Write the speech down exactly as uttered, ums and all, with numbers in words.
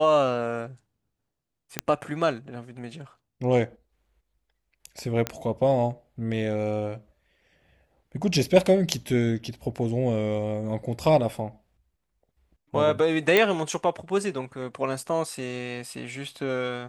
euh, c'est pas plus mal, j'ai envie de me dire. Ouais, c'est vrai, pourquoi pas, hein. Mais euh, écoute, j'espère quand même qu'ils te, qu'ils te proposeront euh, un contrat à la fin. Ouais, Là-bas. bah, d'ailleurs, ils m'ont toujours pas proposé, donc euh, pour l'instant, c'est c'est juste. euh,